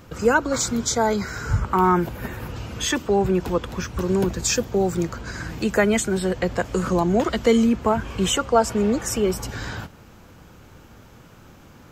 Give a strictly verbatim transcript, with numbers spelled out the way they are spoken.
Яблочный чай, а, шиповник, вот кушпурну, этот шиповник. И, конечно же, это гламур, это липа. Еще классный микс есть.